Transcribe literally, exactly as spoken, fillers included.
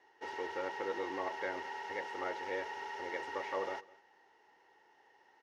We'll uh, put a little mark down against the motor here and against the brush holder.